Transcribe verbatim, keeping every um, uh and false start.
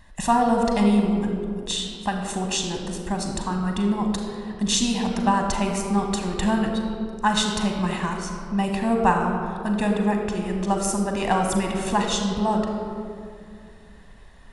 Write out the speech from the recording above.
If I loved any woman, which, thank fortune, at this present time I do not, and she had the bad taste not to return it, I should take my hat, make her a bow, and go directly and love somebody else made of flesh and blood.